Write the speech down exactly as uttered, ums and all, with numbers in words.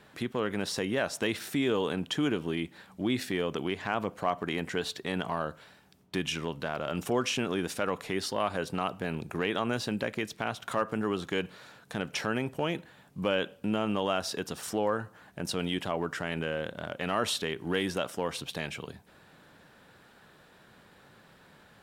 people are going to say yes. They feel intuitively, we feel that we have a property interest in our digital data. Unfortunately, the federal case law has not been great on this in decades past. Carpenter was a good kind of turning point, but nonetheless, it's a floor. And so in Utah, we're trying to, uh, in our state, raise that floor substantially.